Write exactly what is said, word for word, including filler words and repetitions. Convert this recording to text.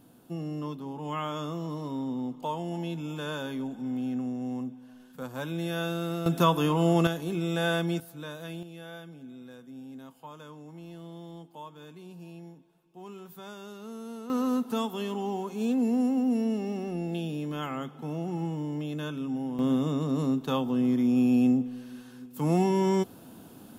النذر عن قوم لا يؤمنون فهل ينتظرون إلا مثل أيام الذين خلوا من قبلهم قل فانتظروا إني معكم من المنتظرين ثم